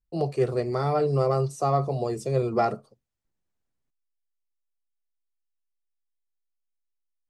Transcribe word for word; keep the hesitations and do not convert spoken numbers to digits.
como que remaba y no avanzaba como dicen en el barco.